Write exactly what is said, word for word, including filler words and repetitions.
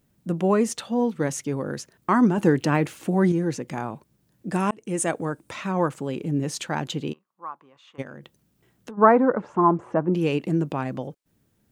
The boys told rescuers, "Our mother died four years ago." God is at work powerfully in this tragedy, Rabia shared. The writer of Psalm seventy-eight in the Bible